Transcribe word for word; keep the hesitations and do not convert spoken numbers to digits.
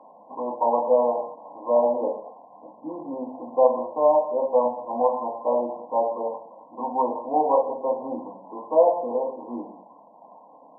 Кроме полагая завет. Жизнь всегда душа, это можно ставить как бы другое слово, это жизнь. Душа – жизнь.